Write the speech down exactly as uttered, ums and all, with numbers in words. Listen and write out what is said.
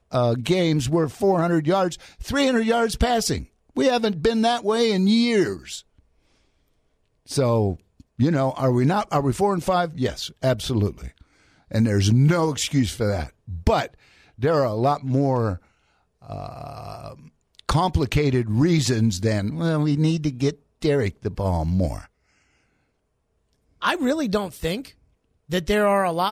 uh, games were four hundred yards, three hundred yards passing. We haven't been that way in years. So, you know, are we not? Are we four and five? Yes, absolutely. And there's no excuse for that. But there are a lot more uh, complicated reasons than, well, we need to get Derek the ball more. I really don't think that there are a lot